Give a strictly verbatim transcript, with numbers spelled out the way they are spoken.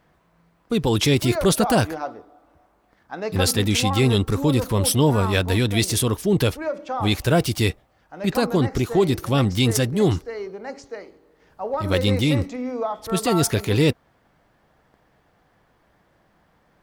Вы получаете их просто так. И на следующий день он приходит к вам снова и отдает двести сорок фунтов. Вы их тратите. И так он приходит к вам день за днем. И в один день, спустя несколько лет,